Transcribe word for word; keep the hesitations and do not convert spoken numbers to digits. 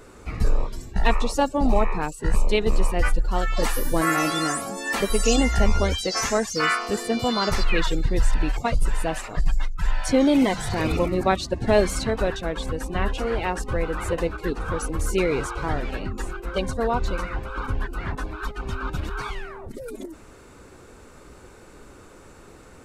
After several more passes, David decides to call it quits at one ninety-nine. With a gain of ten point six horses, this simple modification proves to be quite successful. Tune in next time when we watch the pros turbocharge this naturally aspirated Civic Coupe for some serious power gains. Thanks for watching.